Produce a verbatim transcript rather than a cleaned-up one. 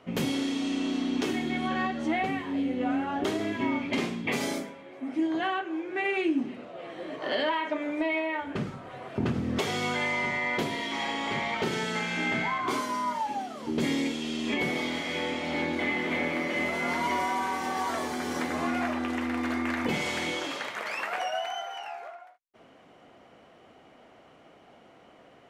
Like a man.